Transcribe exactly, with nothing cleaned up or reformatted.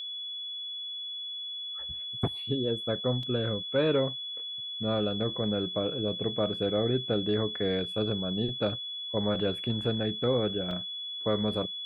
Sí, está complejo, pero no, hablando con el, par- el otro parcero ahorita, él dijo que esta semanita, como ya es quincena y todo, ya podemos hacer